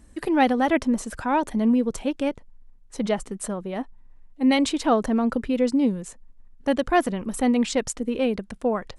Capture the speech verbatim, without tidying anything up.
"You can write a letter to Missus Carleton, and we will take it," suggested Sylvia, and then she told him Uncle Peter's news, that the president was sending ships to the aid of the fort.